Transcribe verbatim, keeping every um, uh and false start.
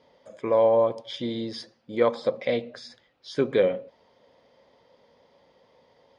Flour, cheese, yolks of eggs, sugar.